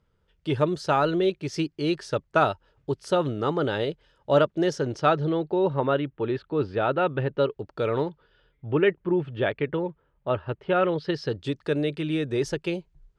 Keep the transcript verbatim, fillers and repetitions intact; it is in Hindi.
कि हम साल में किसी एक सप्ताह, उत्सव न मनाएं, और अपने संसाधनों को हमारी पुलिस को ज़्यादा बेहतर उपकरणों, बुलेट प्रूफ़ जैकेटों, और हथियारों से सज्जित करने के लिए दे सकें?